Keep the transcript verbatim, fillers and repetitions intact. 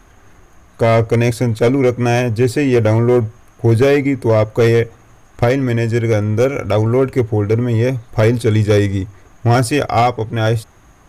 का कनेक्शन चालू रखना है। जैसे ये डाउनलोड हो जाएगी तो आपका ये फाइल मैनेजर के अंदर डाउनलोड के फोल्डर में ये फाइल चली जाएगी। वहाँ से आप अपने